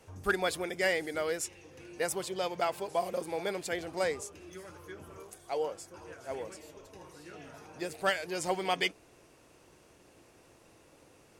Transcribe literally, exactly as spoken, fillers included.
pretty much win the game. You know, it's that's what you love about football, those momentum-changing plays. You were on the field for those? I was. I was. Just, just hoping my big